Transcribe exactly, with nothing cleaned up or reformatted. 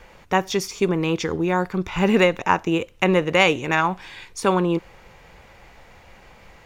That's just human nature. We are competitive at the end of the day, you know? So when you